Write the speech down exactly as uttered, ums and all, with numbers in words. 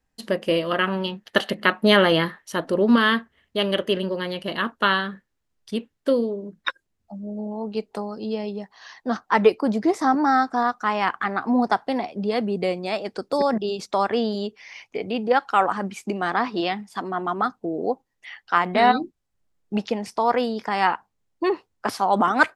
sebagai orang yang terdekatnya lah ya, satu rumah, yang ngerti lingkungannya kayak apa, gitu. Oh gitu, iya iya. Nah adekku juga sama kak kayak anakmu, tapi nek dia bedanya itu tuh di story. Jadi dia kalau habis dimarahin sama mamaku, kadang Hmm. bikin story kayak, hmm, kesel banget